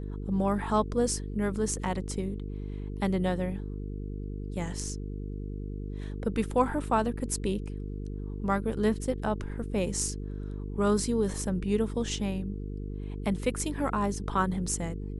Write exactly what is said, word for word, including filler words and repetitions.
a more helpless, nerveless attitude, and another, yes. But before her father could speak, Margaret lifted up her face, rosy with some beautiful shame, and fixing her eyes upon him said,